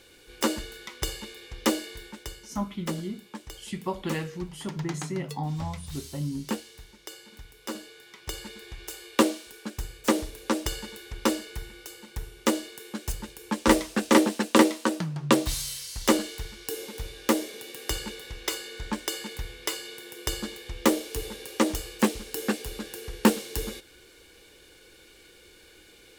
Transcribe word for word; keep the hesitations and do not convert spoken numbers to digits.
Saint-Pilier supporte la voûte surbaissée en anse de panier.